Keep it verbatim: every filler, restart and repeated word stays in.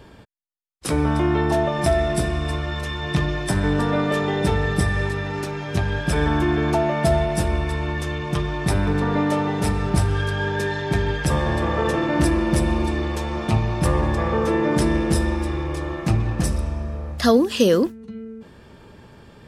Thấu hiểu.